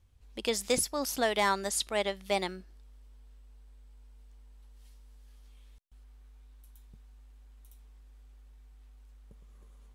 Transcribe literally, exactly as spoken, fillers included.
because this will slow down the spread of venom.